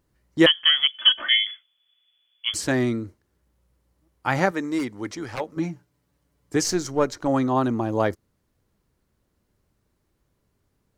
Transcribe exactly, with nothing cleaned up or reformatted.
Yeah. Saying, I have a need. Would you help me? This is what's going on in my life.